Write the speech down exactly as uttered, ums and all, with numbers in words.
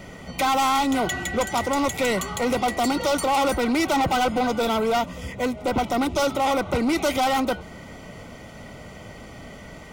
Cada año los patronos que el Departamento del Trabajo les permita no pagar bonos de Navidad, el Departamento del Trabajo les permite que hagan... De